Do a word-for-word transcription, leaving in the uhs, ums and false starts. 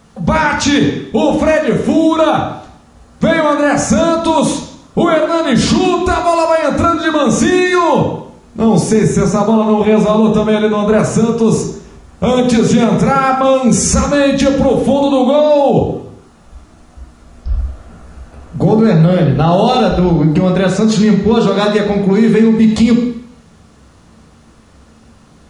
Bate, o Fred fura, vem o André Santos, o Hernani chuta, a bola vai entrando de mansinho. Não sei se essa bola não resvalou também ali no André Santos, antes de entrar mansamente pro fundo do gol. Gol do Hernani. Na hora do, que o André Santos limpou a jogada e ia concluir, veio um biquinho